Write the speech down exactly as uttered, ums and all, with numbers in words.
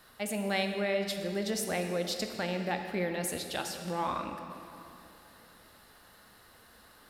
using language, religious language, to claim that queerness is just wrong.